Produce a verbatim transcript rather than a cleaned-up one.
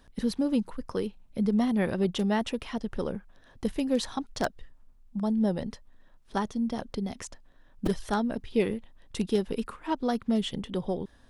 It was moving quickly, in the manner of a geometric caterpillar, the fingers humped up one moment, flattened out the next. The thumb appeared to give a crab-like motion to the whole.